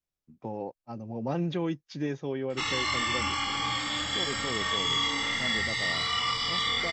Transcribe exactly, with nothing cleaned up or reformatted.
こう、あの、もう満場一致でそう言われちゃう感じなんですかね。そうです、そうです、そうです。なんで、だから、確